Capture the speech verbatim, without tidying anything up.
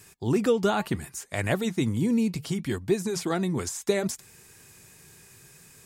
legal documents, and everything you need to keep your business running with Stamps.